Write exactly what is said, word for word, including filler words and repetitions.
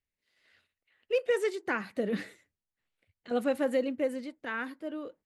Limpeza de tártaro. Ela foi fazer limpeza de tártaro